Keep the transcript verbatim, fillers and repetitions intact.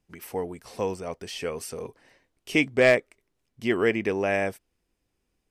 before we close out the show. So kick back, get ready to laugh.